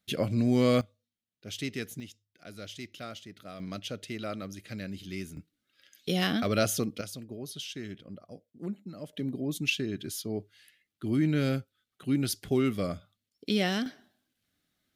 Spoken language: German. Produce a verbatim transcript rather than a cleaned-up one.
ich auch nur, da steht jetzt nicht, also da steht klar, steht dran, Matcha-Teeladen, aber sie kann ja nicht lesen. Ja. Aber das ist so, das ist so ein großes Schild und auch unten auf dem großen Schild ist so grüne, grünes Pulver. Ja.